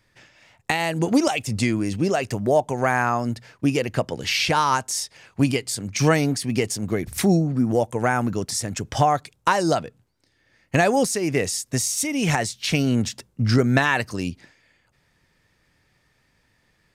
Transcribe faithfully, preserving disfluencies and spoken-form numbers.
And what we like to do is we like to walk around. We get a couple of shots. We get some drinks. We get some great food. We walk around. We go to Central Park. I love it. And I will say this. The city has changed dramatically